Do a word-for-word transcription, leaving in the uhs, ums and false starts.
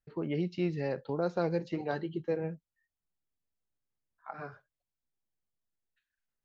देखो यही चीज है, थोड़ा सा अगर चिंगारी की तरह। हाँ